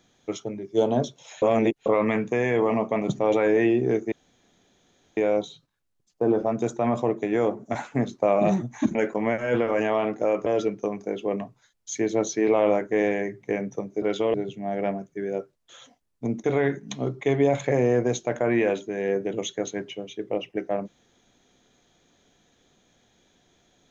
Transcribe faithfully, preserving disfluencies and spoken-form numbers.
condiciones. Realmente, bueno, cuando estabas ahí decías, este elefante está mejor que yo. Estaba de comer, le bañaban cada tres, entonces, bueno, si es así, la verdad que, que entonces eso es una gran actividad. ¿Qué, qué viaje destacarías de, de los que has hecho, así para explicarme?